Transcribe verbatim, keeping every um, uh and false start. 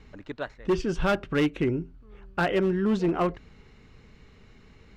This is heartbreaking. I am losing out.